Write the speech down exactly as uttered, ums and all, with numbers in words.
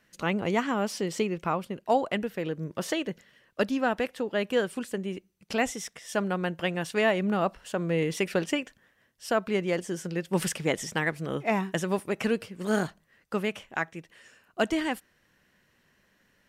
strenge. Og jeg har også set et par afsnit og anbefalet dem at se det. Og de var begge to reageret fuldstændig klassisk, som når man bringer svære emner op, som øh, seksualitet, så bliver de altid sådan lidt, hvorfor skal vi altid snakke om sådan noget? Ja. Altså, hvorfor, kan du ikke vrøh, gå væk-agtigt? Og det har jeg